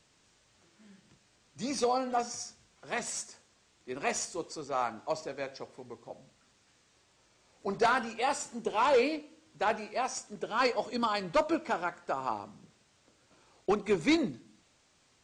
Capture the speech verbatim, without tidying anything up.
Die sollen das Rest, den Rest sozusagen aus der Wertschöpfung bekommen. Und da die ersten drei, da die ersten drei auch immer einen Doppelcharakter haben und Gewinn